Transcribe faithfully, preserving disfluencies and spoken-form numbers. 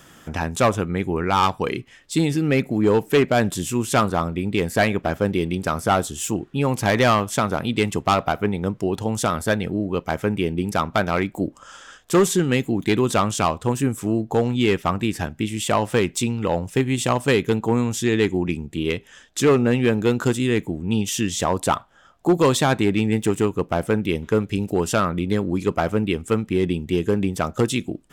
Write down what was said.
弹造成美股的拉回。星期四美股由费半指数上涨 零点三一 个百分点领涨四大指数，应用材料上涨 一点九八 个百分点，跟博通上涨 三点五五 个百分点领涨半导体股。周四美股跌多涨少，通讯服务、工业、房地产、必需消费、金融、非必需消费跟公用事业类股领跌，只有能源跟科技类股逆势小涨。Google 下跌 零点九九 个百分点，跟苹果上涨 零点五一 个百分点，分别领跌跟领涨科技股。